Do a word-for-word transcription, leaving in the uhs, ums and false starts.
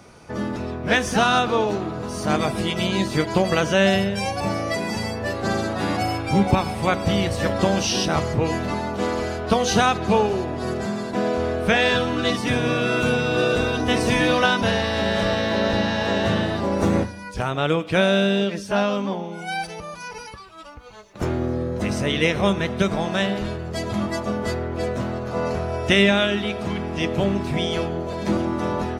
Mais ça vaut, ça va finir sur ton blazer, ou parfois pire sur ton chapeau. Ton chapeau, ferme les yeux, t'es sur la mer. T'as mal au cœur et ça remonte. T'essayes les remèdes de grand-mère, t'es à l'écoute des bons tuyaux.